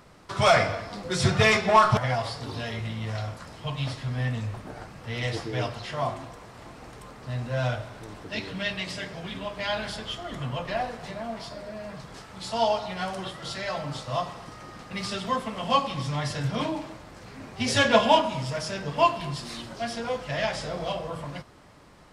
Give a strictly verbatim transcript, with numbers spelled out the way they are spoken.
Clay, Mister Dave Mark house today. The uh, Hoagies come in and they asked about the truck, and uh, they come in and they said, "Can we look at it?" I said, "Sure, you can look at it." You know, he said, eh, "We saw it. You know, it was for sale and stuff." And he says, "We're from the Hoagies," and I said, "Who?" He said, "The Hoagies." I said, "The Hoagies." I said, "Okay." I said, "Well, we're from the."